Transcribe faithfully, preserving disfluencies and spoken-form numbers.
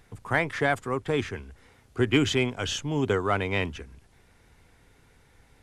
of crankshaft rotation, producing a smoother running engine.